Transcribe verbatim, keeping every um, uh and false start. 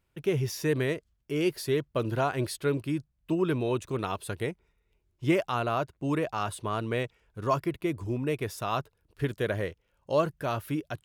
کے حصے میں ایک سے پندرہ اینگسٹرم کی طول موج کو ناپ سکیں یہ آلات پورے آسمان میں راکٹ کے گھومنے کے ساتھ پھرتے رہے اور کافی